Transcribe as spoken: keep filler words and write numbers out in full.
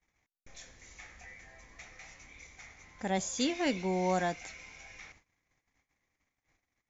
красивый город